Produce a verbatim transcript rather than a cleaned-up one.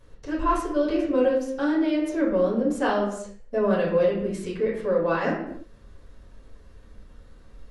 To the possibility of motives unanswerable in themselves, though unavoidably secret for a while?